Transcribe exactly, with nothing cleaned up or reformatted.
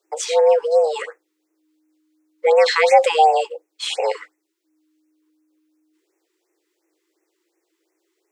其实没有意义啊，人家还是得学。